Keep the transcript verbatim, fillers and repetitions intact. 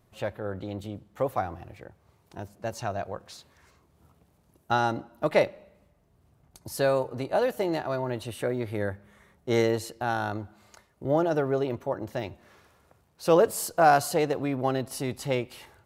Checker D N G Profile Manager. That's, that's how that works. Um, okay, so the other thing that I wanted to show you here is um, one other really important thing. So let's uh, say that we wanted to take